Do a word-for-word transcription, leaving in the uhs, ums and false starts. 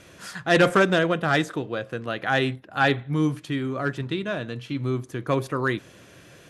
I had a friend that I went to high school with, and like I I moved to Argentina, and then she moved to Costa Rica.